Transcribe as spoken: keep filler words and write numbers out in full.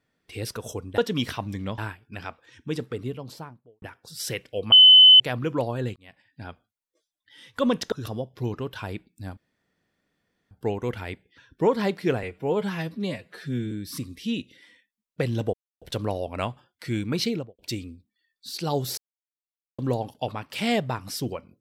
เทสกับคนก็จะมีคำหนึ่งเนาะได้นะครับไม่จำเป็นที่ต้องสร้างโปรดักต์เสร็จออกมาโปรแกรมเรียบร้อยอะไรอย่างเงี้ยนะครับก็มันคือคำว่า prototype นะครับ prototype prototype คืออะไร prototype เนี่ยคือสิ่งที่เป็นระบบจำลองเนาะคือไม่ใช่ระบบจริงเราจำลองออกมาแค่บางส่วน